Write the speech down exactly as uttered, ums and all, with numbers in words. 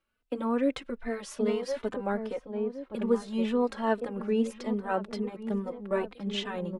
In order to prepare slaves for the market, it was usual to have them greased and rubbed to make them look bright and shining.